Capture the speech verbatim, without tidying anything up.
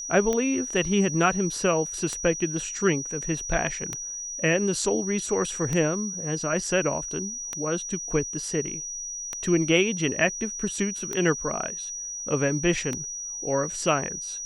I believe that he had not himself suspected the strength of his passion, and the sole resource for him, as I said often, was to quit the city, to engage in active pursuits of enterprise, of ambition, or of science.